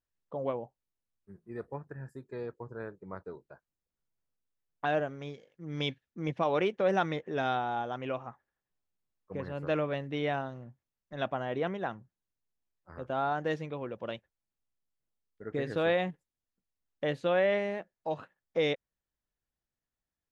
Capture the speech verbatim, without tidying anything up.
con huevo. Y de postres, así que postres es el que más te gusta. A ver, mi, mi, mi favorito es la, mi- la, la milhoja, que ¿Cómo es eso te eso? lo vendían en la panadería Milán, que Ajá. estaba antes de cinco de julio, por ahí. ¿Pero qué Que es eso eso? es, eso es hoj- eh,